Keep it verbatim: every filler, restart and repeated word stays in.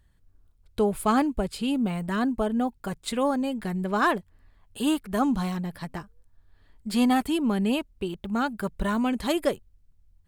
તોફાન પછી મેદાન પરનો કચરો અને ગંદવાડ એકદમ ભયાનક હતા, જેનાથી મને પેટમાં ગભરામણ થઈ ગઈ.